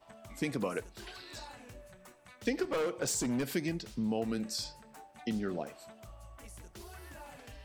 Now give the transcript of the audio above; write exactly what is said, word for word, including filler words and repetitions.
Think about it. Think about a significant moment in your life.